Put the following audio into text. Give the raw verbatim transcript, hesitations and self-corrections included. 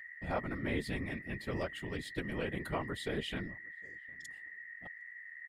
have an amazing and intellectually stimulating conversation.